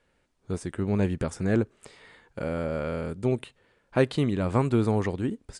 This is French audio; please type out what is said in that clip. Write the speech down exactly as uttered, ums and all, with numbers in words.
Ça, c'est que mon avis personnel. Euh, donc, Hakim, il a vingt-deux ans aujourd'hui, parce